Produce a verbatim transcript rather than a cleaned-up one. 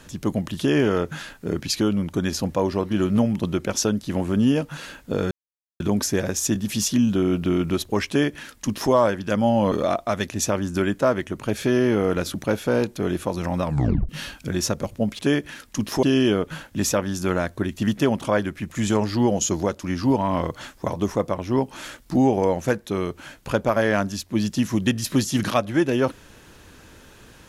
un petit peu compliqué, euh, euh, puisque nous ne connaissons pas aujourd'hui le nombre de personnes qui vont venir. Euh, Donc c'est assez difficile de, de, de se projeter. Toutefois, évidemment, euh, avec les services de l'État, avec le préfet, euh, la sous-préfète, les forces de gendarmerie, les sapeurs-pompiers, toutefois euh, les services de la collectivité, on travaille depuis plusieurs jours, on se voit tous les jours, hein, voire deux fois par jour, pour euh, en fait euh, préparer un dispositif ou des dispositifs gradués d'ailleurs.